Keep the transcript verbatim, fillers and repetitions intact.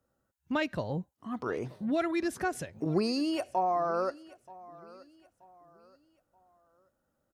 Michael. Aubrey. What are we discussing? We are...